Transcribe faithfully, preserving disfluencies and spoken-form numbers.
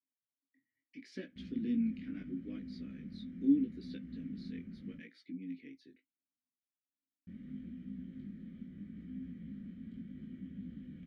Except for Lynn Canaveral Whitesides, all of the September sixth were excommunicated.